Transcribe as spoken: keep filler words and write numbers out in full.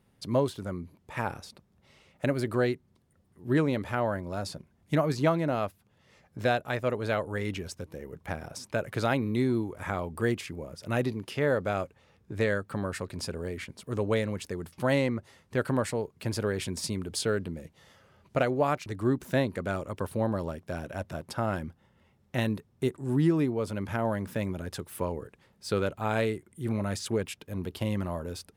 Most of them passed. And it was a great, really empowering lesson. You know, I was young enough that I thought it was outrageous that they would pass, that because I knew how great she was, and I didn't care about their commercial considerations or the way in which they would frame their commercial considerations seemed absurd to me. But I watched the group think about a performer like that at that time, and it really was an empowering thing that I took forward, so that I, even when I switched and became an artist,